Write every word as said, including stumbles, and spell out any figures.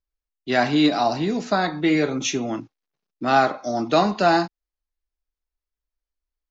Hja hie al hiel faak bearen sjoen, mar oant dan ta